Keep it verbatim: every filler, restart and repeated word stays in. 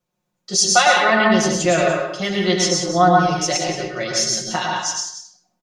Despite running as a joke, candidates have won the executive race in the past.